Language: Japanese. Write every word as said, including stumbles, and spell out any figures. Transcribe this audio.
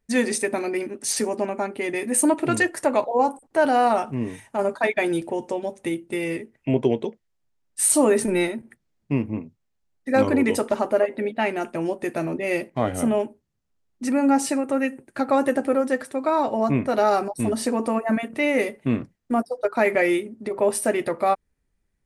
従事してたので、仕事の関係で。で、そのプロジェうん。クトが終わったら、うん。あの、海外に行こうと思っていて、もともと。そうですね。うんうん。違うなるほど。国でちょっと働いてみたいなって思ってたので、はいはい。その、自分が仕事で関わってたプロジェクトが終うん。わったら、まあ、そのうん。仕事を辞めて、うん。まあ、ちょっと海外旅行したりとか、